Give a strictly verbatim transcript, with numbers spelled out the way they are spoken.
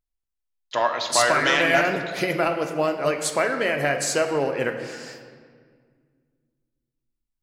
Star- Spider-Man. Spider-Man came out with one. Like Spider-Man had several. Inter-